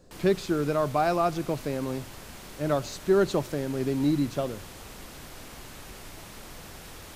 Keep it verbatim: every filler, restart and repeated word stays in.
Picture that our biological family and our spiritual family, they need each other.